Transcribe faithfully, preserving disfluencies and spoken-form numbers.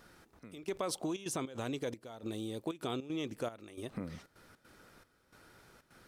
इनके पास कोई संवैधानिक अधिकार नहीं है, कोई कानूनी अधिकार नहीं है।